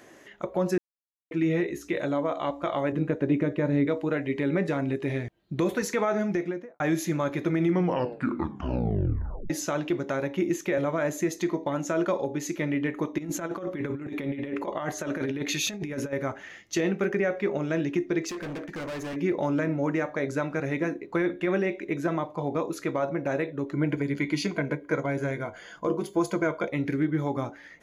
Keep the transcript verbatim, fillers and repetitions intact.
अब कौन से लिए है, इसके अलावा आपका आवेदन का तरीका क्या रहेगा, पूरा डिटेल में जान लेते हैं दोस्तों। इसके बाद हम देख लेते हैं आयु सीमा के। तो मिनिमम आपके इस साल की बता रखी। इसके अलावा एस सी एस टी को पांच साल का, ओबीसी कैंडिडेट को तीन साल का और पीडब्ल्यूडी कैंडिडेट को आठ साल का रिलैक्सेशन दिया जाएगा। चयन प्रक्रिया आपकी ऑनलाइन लिखित परीक्षा कंडक्ट करवाई जाएगी। ऑनलाइन मोड ही आपका एग्जाम का रहेगा, केवल एक एग्जाम आपका होगा, उसके बाद में डायरेक्ट डॉक्यूमेंट वेरिफिकेशन कंडक्ट करवाया जाएगा और कुछ पोस्टों पर आपका इंटरव्यू भी होगा।